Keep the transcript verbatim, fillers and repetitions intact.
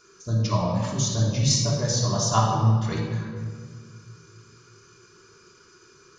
Stagione fu stagista presso la Saturn Trek.